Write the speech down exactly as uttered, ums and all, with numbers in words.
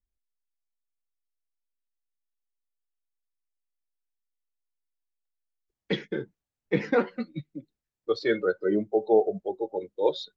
Lo siento, estoy un poco, un poco con tos.